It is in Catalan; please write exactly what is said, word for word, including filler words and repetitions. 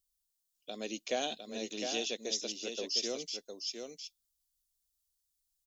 L'americà negligeix aquestes precaucions